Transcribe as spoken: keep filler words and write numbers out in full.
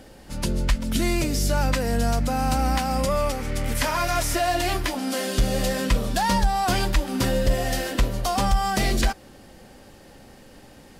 Please sabela bawo ngithakasela impumelelo.